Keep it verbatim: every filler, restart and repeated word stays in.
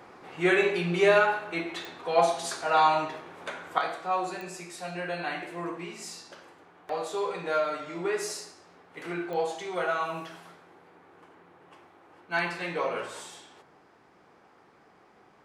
Here in India it costs around five thousand six hundred ninety-four rupees. Also in the U S it will cost you around ninety-nine dollars.